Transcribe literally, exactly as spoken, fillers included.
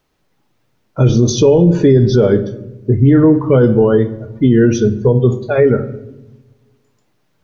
As the song fades out, the hero cowboy appears in front of Tyler.